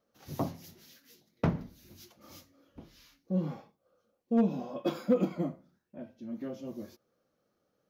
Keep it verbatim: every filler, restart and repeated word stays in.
Oh. Oh. Eh, ci manca solo questo.